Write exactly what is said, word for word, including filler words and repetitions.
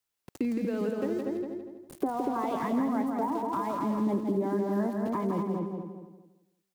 To the listener. So, hi, I'm Marissa. I am an E R nurse. I'm a